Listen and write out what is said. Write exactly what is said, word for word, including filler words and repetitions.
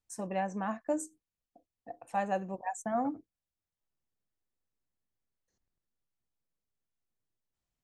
sobre as marcas, faz a divulgação.